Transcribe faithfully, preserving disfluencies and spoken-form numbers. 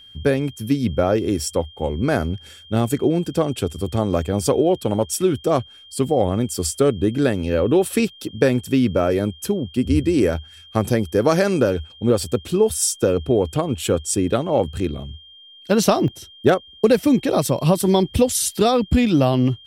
Bengt Wiberg i Stockholm. Men när han fick ont i tandköttet och tandläkaren sa åt honom att sluta så var han inte så stöddig längre. Och då fick Bengt Wiberg en tokig idé. Han tänkte, vad händer om jag sätter plåster på tandköttsidan av prillan? Är det sant? Ja. Och det funkar alltså? Alltså man plåstrar prillan